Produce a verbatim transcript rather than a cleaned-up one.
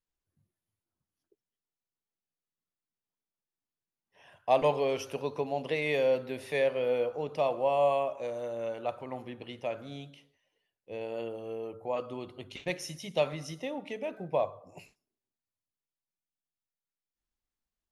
Alors, euh, je te recommanderais euh, de faire euh, Ottawa, euh, la Colombie-Britannique, euh, quoi d'autre? Québec City, t'as visité au Québec ou pas?